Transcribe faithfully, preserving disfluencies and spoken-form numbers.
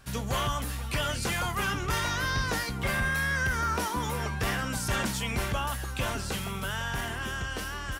The one, 'cause you're my girl that I'm searching for, 'cause you're mine.